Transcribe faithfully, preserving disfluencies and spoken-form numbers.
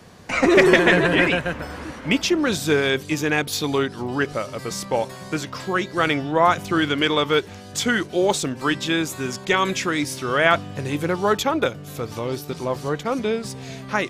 Mitcham Reserve is an absolute ripper of a spot. There's a creek running right through the middle of it, two awesome bridges, there's gum trees throughout, and even a rotunda, for those that love rotundas. Hey,